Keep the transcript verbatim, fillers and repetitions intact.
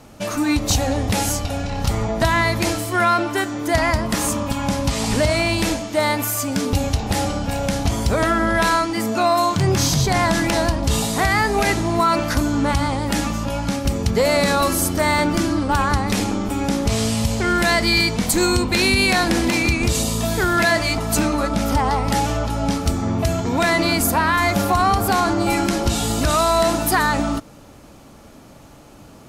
Creatures diving from the depths, playing, dancing around this golden chariot, and with one command they all stand in line, ready to be unleashed, ready to attack. When his eye falls on you, no time.